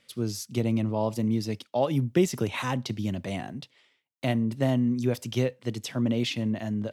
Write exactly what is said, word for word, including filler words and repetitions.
was getting involved in music, all you basically had to be in a band. And then you have to get the determination and the